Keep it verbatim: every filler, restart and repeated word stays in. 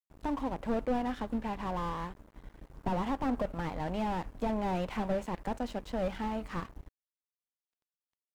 ต้องขอโทษด้วยนะคะคุณแพรธาราแต่ว่าถ้าตามกฎหมายแล้วเนี่ยยังไงทางบริษัทก็จะชดเชยให้ค่ะ